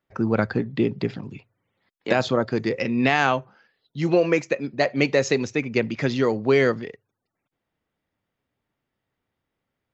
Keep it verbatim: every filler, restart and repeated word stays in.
what I could have did differently. Yeah. That's what I could do. And now you won't make that, that make that same mistake again because you're aware of it.